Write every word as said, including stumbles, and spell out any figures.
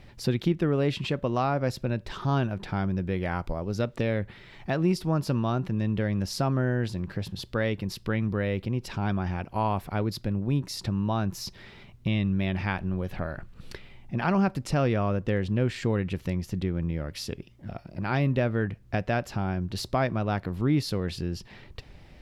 So to keep the relationship alive, I spent a ton of time in the Big Apple. I was up there at least once a month, and then during the summers and Christmas break and spring break, any time I had off, I would spend weeks to months in Manhattan with her. And I don't have to tell y'all that there's no shortage of things to do in New York City. Uh, and I endeavored at that time, despite my lack of resources, to